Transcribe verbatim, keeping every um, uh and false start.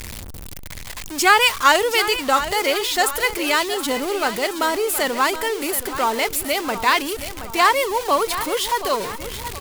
જ્યારે આયુર્વેદિક ડોક્ટરે શસ્ત્રક્રિયાની જરૂર વગર મારી સર્વાઇકલ ડિસ્ક પ્રોલેપ્સને મટાડી ત્યારે હું બહુ જ ખુશ હતો.